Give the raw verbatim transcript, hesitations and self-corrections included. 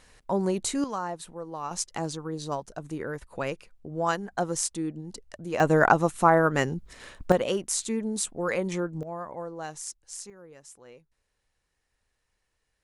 Only two lives were lost as a result of the earthquake, one of a student, the other of a fireman, but eight students were injured more or less seriously.